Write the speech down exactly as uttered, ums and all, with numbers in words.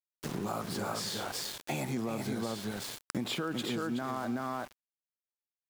loves us. And he loves us. And church is not, not